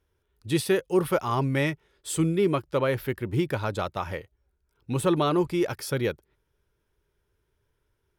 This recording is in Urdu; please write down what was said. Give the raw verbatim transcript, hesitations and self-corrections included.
جسے عرف عام میں سنی مکتبہ فکر بھی کہا جاتا ہے، مسلمانوں کی اکثریت